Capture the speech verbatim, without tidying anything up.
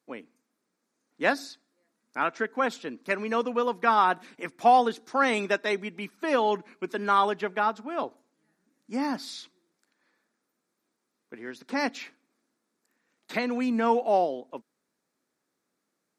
Wait. Yes? Not a trick question. Can we know the will of God if Paul is praying that they would be filled with the knowledge of God's will? Yes. But here's the catch. Can we know all of